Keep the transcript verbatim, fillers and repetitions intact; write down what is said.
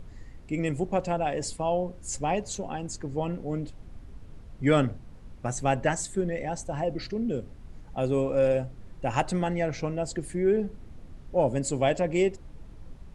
gegen den Wuppertaler S V zwei zu eins gewonnen. Und Jörn, was war das für eine erste halbe Stunde? Also äh, da hatte man ja schon das Gefühl, oh, wenn es so weitergeht,